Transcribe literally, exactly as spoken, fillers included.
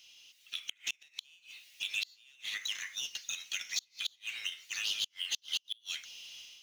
A partir d'aquí, inicia el recorregut amb participació en nombroses mostres col·lectives.